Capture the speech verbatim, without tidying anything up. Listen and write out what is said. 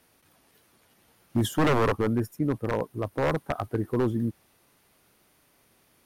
Il suo lavoro clandestino però la porta a pericolosi iniziative.